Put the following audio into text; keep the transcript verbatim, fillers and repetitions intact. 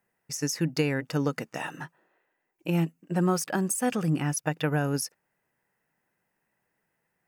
voices who dared to look at them. Yet the most unsettling aspect arose